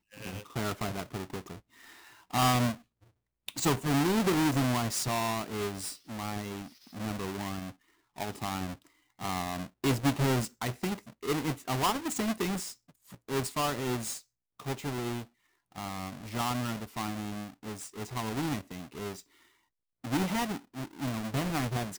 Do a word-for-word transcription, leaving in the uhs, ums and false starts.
uh, clarify that pretty quickly. Um, so for me, the reason why Saw is my number one all time um, is because I think it, it's a lot of the same things as far as culturally um, genre defining is, is Halloween. I think is we hadn't, you know, Ben and I have had this